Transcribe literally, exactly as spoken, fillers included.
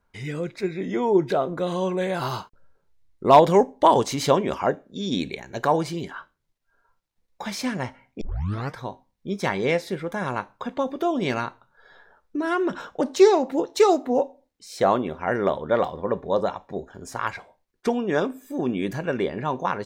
哎呦，这是又长高了呀！老头抱起小女孩，一脸的高兴呀。快下来，丫头，你贾爷爷岁数大了，快抱不动你了。妈妈，我就不就不。小女孩搂着老头的脖子啊，不肯撒手。中年妇女她的脸上挂着